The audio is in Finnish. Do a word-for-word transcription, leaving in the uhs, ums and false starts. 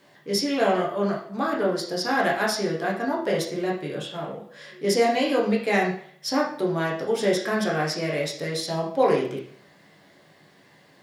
Ja silloin on, on mahdollista saada asioita aika nopeasti läpi, jos haluaa. Ja sehän ei ole mikään sattuma, että useissa kansalaisjärjestöissä on poliitikkoja.